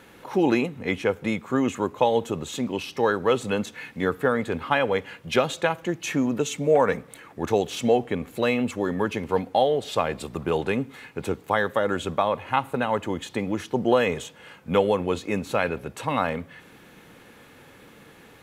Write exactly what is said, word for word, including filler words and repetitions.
Coulee H F D crews were called to the single-story residence near Farrington Highway just after two this morning. We're told smoke and flames were emerging from all sides of the building. It took firefighters about half an hour to extinguish the blaze. No one was inside at the time.